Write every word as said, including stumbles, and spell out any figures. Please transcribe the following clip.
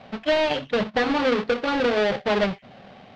que, que estamos, usted cuando, cuando